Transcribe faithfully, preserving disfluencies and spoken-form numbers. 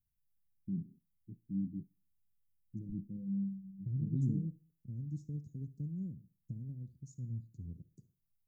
السنة دي. ده انت عندي شوية عندي شوية حاجات تانية، تعالى على الخاص وانا هحكيها لك.